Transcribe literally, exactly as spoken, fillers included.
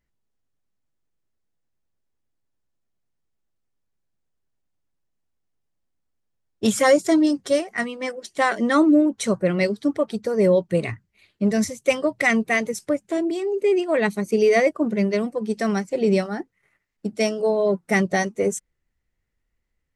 Y sabes también que a mí me gusta, no mucho, pero me gusta un poquito de ópera. Entonces tengo cantantes, pues también te digo, la facilidad de comprender un poquito más el idioma y tengo cantantes